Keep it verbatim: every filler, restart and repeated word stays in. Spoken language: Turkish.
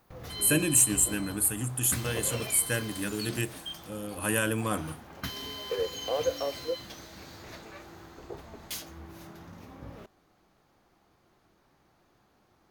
Sen ne düşünüyorsun Emre? Mesela yurt dışında yaşamak ister miydin ya da öyle bir e, hayalin var mı? Evet. Abi aslında